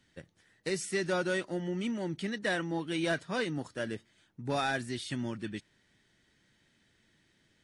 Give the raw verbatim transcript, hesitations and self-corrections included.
استعدادهای عمومی ممکنه در موقعیت‌های مختلف با ارزش شمرده بشه.